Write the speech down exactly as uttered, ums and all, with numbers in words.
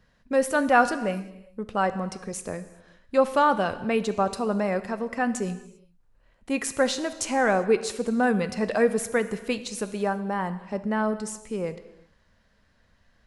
"Most undoubtedly," replied Monte Cristo. "Your father, Major Bartolomeo Cavalcanti." The expression of terror which for the moment had overspread the features of the young man had now disappeared.